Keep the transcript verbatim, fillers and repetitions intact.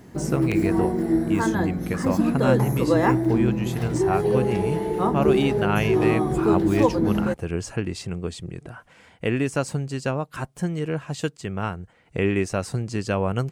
성에게도 예수님께서 하나님이심을 보여주시는 사건이 바로 이 나인의 과부의 죽은 아들을 살리시는 것입니다. 엘리사 선지자와 같은 일을 하셨지만 엘리사 선지자와는